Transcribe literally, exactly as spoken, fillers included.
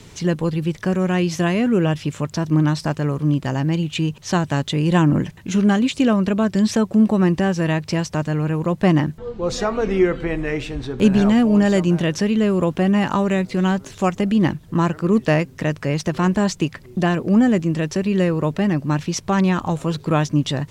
Zile potrivit cărora Israelul ar fi forțat mâna Statelor Unite ale Americii să atace Iranul. Jurnaliștii l-au întrebat însă cum comentează reacția statelor europene. Ei bine, unele dintre țările europene au reacționat foarte bine. Mark Rutte cred că este fantastic, dar unele dintre țările europene, cum ar fi Spania, au fost groaznice.